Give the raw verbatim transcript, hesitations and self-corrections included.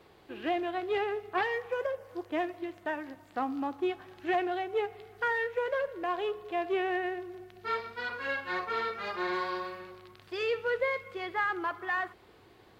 J'aimerais mieux un jeune fou qu'un vieux sage, sans mentir. J'aimerais mieux un jeune mari qu'un vieux. Si vous étiez à ma place,